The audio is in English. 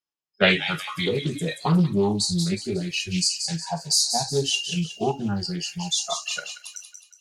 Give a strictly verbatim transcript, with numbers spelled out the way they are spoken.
They have created their own rules and regulations and have established an organizational structure.